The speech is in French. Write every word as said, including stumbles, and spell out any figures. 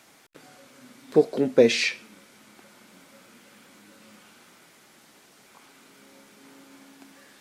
Pour qu'on pêche.